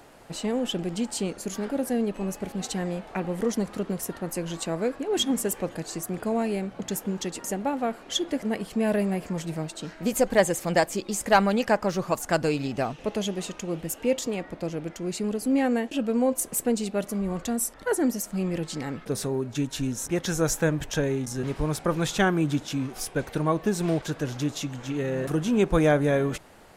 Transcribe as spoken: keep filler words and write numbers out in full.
się, żeby dzieci z różnego rodzaju niepełnosprawnościami albo w różnych trudnych sytuacjach życiowych miały szansę spotkać się z Mikołajem, uczestniczyć w zabawach szytych na ich miarę i na ich możliwości. Wiceprezes Fundacji Iskra Monika Korzuchowska-Doilido. Po to, żeby się czuły bezpiecznie, po to, żeby czuły się rozumiane, żeby móc spędzić bardzo miły czas razem ze swoimi rodzinami. To są dzieci z pieczy zastępczej, z niepełnosprawnościami, dzieci w spektrum autyzmu, czy też dzieci, gdzie w rodzinie pojawiają się